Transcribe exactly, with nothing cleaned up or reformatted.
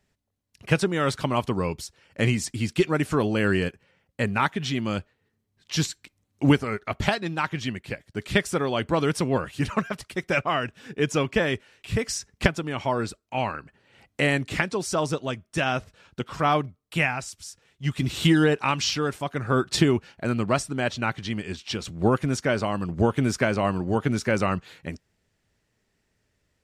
Kento Miyahara's coming off the ropes, and he's he's getting ready for a lariat, and Nakajima just with a, a patented Nakajima kick, the kicks that are like, brother, it's a work. You don't have to kick that hard. It's okay. Kicks Kento Miyahara's arm, and Kento sells it like death. The crowd gasps. You can hear it. I'm sure it fucking hurt too. And then the rest of the match, Nakajima is just working this guy's arm and working this guy's arm and working this guy's arm. And